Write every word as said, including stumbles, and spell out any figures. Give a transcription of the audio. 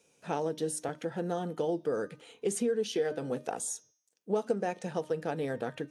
Oncologist Doctor Hanan Goldberg is here to share them with us. Welcome back to HealthLink on Air, Doctor